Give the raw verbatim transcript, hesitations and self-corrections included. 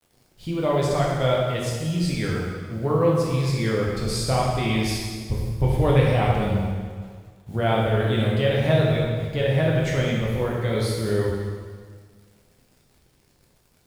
he would always talk about it's easier, worlds easier to stop these b- before they happen, rather, you know, get ahead of the get ahead of the train before it goes through.